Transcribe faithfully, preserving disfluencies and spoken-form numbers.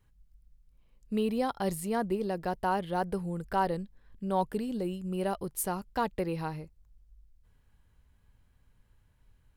ਮੇਰੀਆਂ ਅਰਜ਼ੀਆਂ ਦੇ ਲਗਾਤਾਰ ਰੱਦ ਹੋਣ ਕਾਰਨ ਨੌਕਰੀ ਲਈ ਮੇਰਾ ਉਤਸ਼ਾਹ ਘਟ ਰਿਹਾ ਹੈ।